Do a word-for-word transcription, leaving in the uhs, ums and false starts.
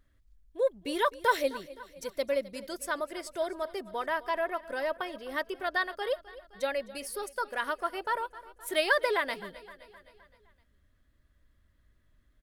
ମୁଁ ବିରକ୍ତ ହେଲି ଯେତେବେଳେ ବିଦ୍ୟୁତ୍ ସାମଗ୍ରୀ ଷ୍ଟୋର୍ ମୋତେ ବଡ଼ ଆକାରର କ୍ରୟ ପାଇଁ ରିହାତି ପ୍ରଦାନ କରି ଜଣେ ବିଶ୍ୱସ୍ତ ଗ୍ରାହକ ହେବାର ଶ୍ରେୟ ଦେଲା ନାହିଁ।